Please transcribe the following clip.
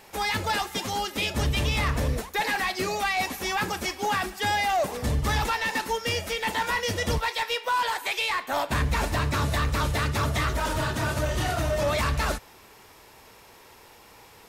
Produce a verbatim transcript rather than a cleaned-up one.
Yako ya usiku usiku sikia. Tena unajua M C wako sikuwa mchoyo. Kwa hiyo bwana amekumisi na tamani situpache vibolo sikia. Toba kauta kauta kauta kauta.